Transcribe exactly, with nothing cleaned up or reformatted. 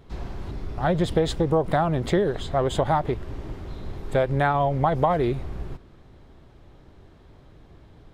I just basically broke down in tears. I was so happy that now my body